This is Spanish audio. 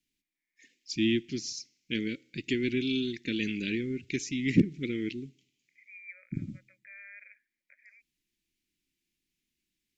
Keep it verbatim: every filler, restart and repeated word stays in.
Sí, pues eh, hay que ver el calendario, a ver qué sigue para verlo. Sí, va- nos va a tocar